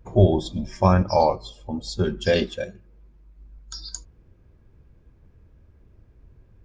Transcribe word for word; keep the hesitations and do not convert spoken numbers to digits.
Course in Fine Arts from Sir J J